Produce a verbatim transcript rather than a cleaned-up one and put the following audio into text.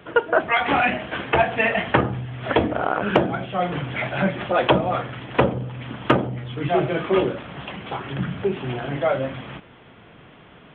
Right, guys, that's it. Um, I'm showing you how to play, alright. We're just going to call it. Fucking fishing, there we go then.